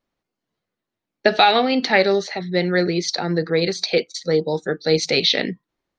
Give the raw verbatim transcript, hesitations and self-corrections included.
The following titles have been released on the Greatest Hits label for PlayStation.